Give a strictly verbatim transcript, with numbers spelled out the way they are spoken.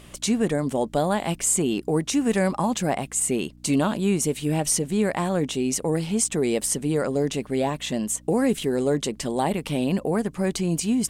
Juvederm Volbella X C or Juvederm Ultra X C. Do not use if you have severe allergies or a history of severe allergic reactions, or if you're allergic to lidocaine or the proteins used